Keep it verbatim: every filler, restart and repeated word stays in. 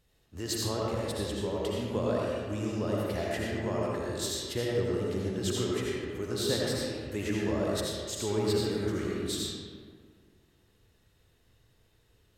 This podcast is brought to you by Real Life Captured Eroticas. Check the link in the description for the sexy, visualized stories of your dreams.